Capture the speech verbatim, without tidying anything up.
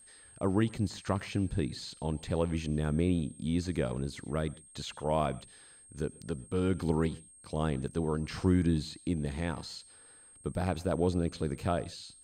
a reconstruction piece on television now many years ago, and as Ray described, the, the burglary claim that there were intruders in the house. But perhaps that wasn't actually the case.